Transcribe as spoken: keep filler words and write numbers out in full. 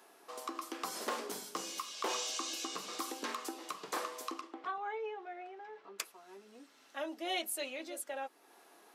How are you, Marina? I'm fine, and you? I'm good. So you just got off